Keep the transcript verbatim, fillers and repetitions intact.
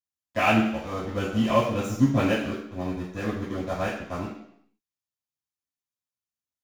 gar nicht äh, über sie aus und das ist super nett, wenn man sich selber mit ihr unterhalten kann.